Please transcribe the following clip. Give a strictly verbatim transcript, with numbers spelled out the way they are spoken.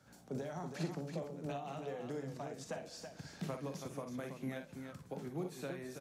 But there are people, people out there doing five steps. We've had lots of fun making it. What we would say is